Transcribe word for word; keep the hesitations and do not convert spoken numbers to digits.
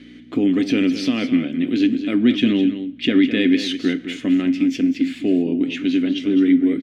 called Return of the Cybermen. It was an original Jerry Davis script from nineteen seventy-four, which was eventually reworked